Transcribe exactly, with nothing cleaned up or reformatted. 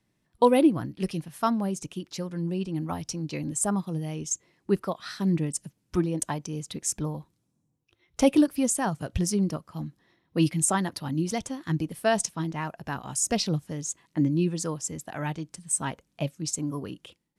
Or anyone looking for fun ways to keep children reading and writing during the summer holidays, we've got hundreds of brilliant ideas to explore. Take a look for yourself at plazoom dot com, where you can sign up to our newsletter and be the first to find out about our special offers and the new resources that are added to the site every single week.